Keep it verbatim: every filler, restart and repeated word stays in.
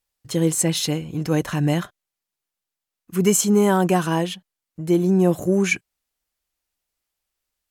Tirez le sachet, il doit être amer. Vous dessinez un garage, des lignes rouges.